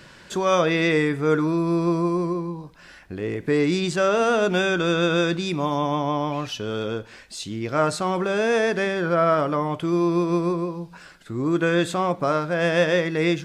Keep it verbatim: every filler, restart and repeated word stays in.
Soie et velours, les paysannes le dimanche s'y rassemblaient des alentours, tout de s'emparer les